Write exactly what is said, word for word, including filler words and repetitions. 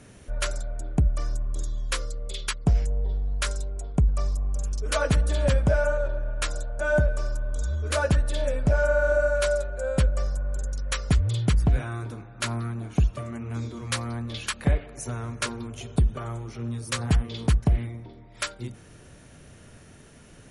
Взглядом манишь, ты меня дурманишь. Как заполучить тебя уже не знаю. Ты и